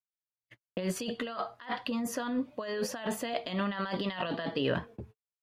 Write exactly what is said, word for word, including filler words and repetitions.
El ciclo Atkinson puede usarse en una máquina rotativa.